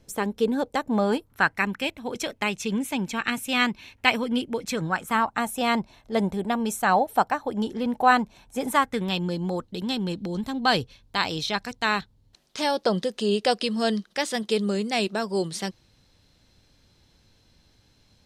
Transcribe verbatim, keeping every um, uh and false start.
sáng kiến hợp tác mới và cam kết hỗ trợ tài chính dành cho a sê an tại Hội nghị Bộ trưởng Ngoại giao a sê an lần thứ năm mươi sáu và các hội nghị liên quan diễn ra từ ngày mười một đến ngày mười bốn tháng bảy tại Jakarta. Theo Tổng thư ký Cao Kim Huân, các sáng kiến mới này bao gồm sáng